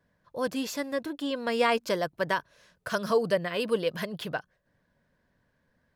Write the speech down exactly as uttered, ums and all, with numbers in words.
audition ꯑꯗꯨꯒꯤ ꯃꯌꯥꯏ ꯆꯜꯂꯛꯄꯗ ꯈꯪꯍꯧꯗꯅ ꯑꯩꯕꯨ ꯂꯦꯞꯍꯟꯈꯤꯕ